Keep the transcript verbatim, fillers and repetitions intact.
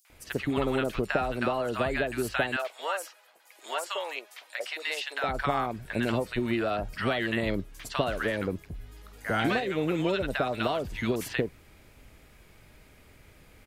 So if you want to win up to one thousand dollars, all you got to do is sign up once, once only at kid nation dot com, and then hopefully we uh, draw your name. It's called at random. You might even win more than one thousand dollars if you go with the